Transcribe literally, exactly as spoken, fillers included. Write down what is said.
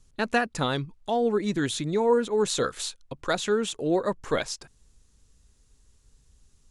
At that time, all were either seigneurs or serfs, oppressors or oppressed.